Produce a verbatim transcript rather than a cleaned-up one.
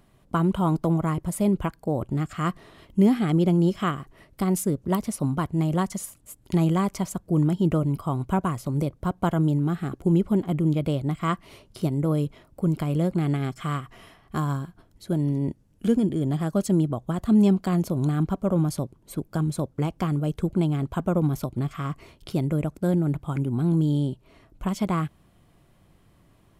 ปั๊มทองตรงรายพระเส้นพระโกฐนะคะเนื้อหามีดังนี้ค่ะการสืบราชสมบัติในราชในราชสกุลมหิดลของพระบาทสมเด็จพระปรมินทรมหาภูมิพลอดุลยเดชนะคะเขียนโดยคุณไกรเลิกนานาค่ะส่วนเรื่องอื่นๆนะคะก็จะมีบอกว่าธรรมเนียมการส่งน้ำพระบรมศพสุกรรมศพและการไว้ทุกข์ในงานพระบรมศพนะคะเขียนโดยดร.นนทพรอยู่มั่งมีพระราชดา